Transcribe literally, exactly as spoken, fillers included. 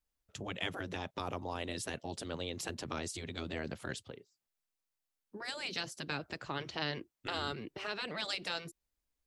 whatever that bottom line is that ultimately incentivized you to go there in the first place? Really just about the content. Mm-hmm. Um, haven't really done